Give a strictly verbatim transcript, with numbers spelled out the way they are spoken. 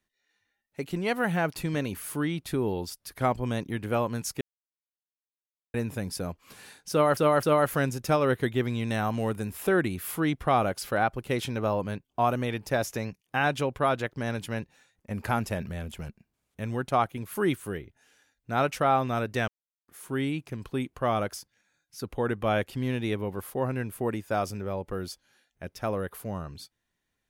Hey, can you ever have too many free tools to complement your development skills? I didn't think so. So our, so, our, so our friends at Telerik are giving you now more than thirty free products for application development, automated testing, agile project management, and content management. And we're talking free, free. Not a trial, not a demo. Free, complete products supported by a community of over four hundred forty thousand developers at Telerik forums.